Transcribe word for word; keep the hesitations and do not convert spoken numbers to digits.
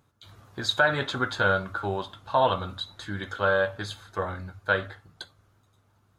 His failure to return caused Parliament to declare his throne vacant.